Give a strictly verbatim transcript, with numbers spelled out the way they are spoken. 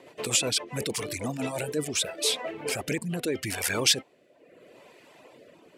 σας με το προτινόμενο ραντεβού σας. Θα πρέπει να το επιβεβαιώσετε